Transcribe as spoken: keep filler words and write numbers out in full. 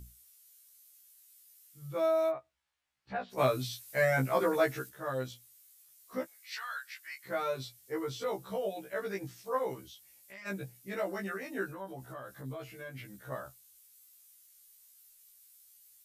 The Teslas and other electric cars couldn't charge because it was so cold, everything froze. And, you know, when you're in your normal car, combustion engine car,